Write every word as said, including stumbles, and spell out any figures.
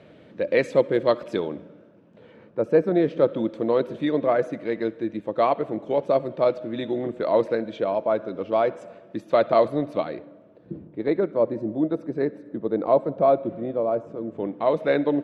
der S V P-Fraktion. Das Saisonierstatut von neunzehnhundertvierunddreißig regelte die Vergabe von Kurzaufenthaltsbewilligungen für ausländische Arbeiter in der Schweiz bis zweitausendzwei. Geregelt war dies im Bundesgesetz über den Aufenthalt und die Niederlassung von Ausländern,